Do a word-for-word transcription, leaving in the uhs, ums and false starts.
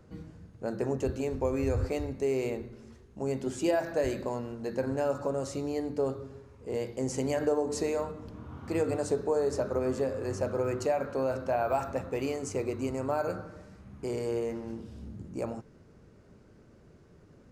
Durante mucho tiempo ha habido gente muy entusiasta y con determinados conocimientos eh, enseñando boxeo. Creo que no se puede desaprovechar, desaprovechar toda esta vasta experiencia que tiene Omar. Eh, digamos,